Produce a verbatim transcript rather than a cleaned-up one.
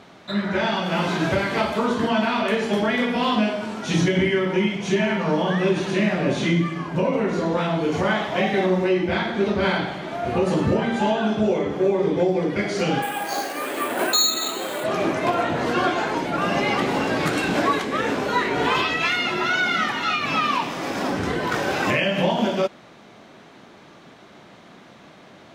Down, now she's back up. First one out is Lorena Bauman. She's going to be your lead jammer on this jam as she motors around the track, making her way back to the back to put some points on the board for the Roller Vixen. And Bauman